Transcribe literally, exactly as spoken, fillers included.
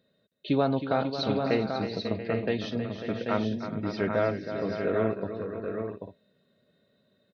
Kiwanuka soon came into confrontation with Amis in this regard because the role of